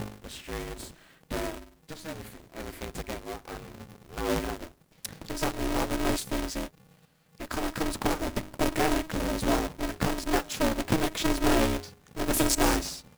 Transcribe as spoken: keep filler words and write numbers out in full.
the streets, doing just everything, everything together, and now we have exactly one of those things. It, it kind of comes quite organically as well. When it comes natural, the connection's made, everything's nice.